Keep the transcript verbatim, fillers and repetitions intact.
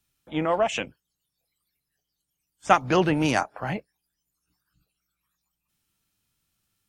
You know Russian. It's not building me up, right?